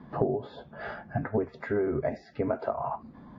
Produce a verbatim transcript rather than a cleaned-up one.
pause and withdrew a scimitar.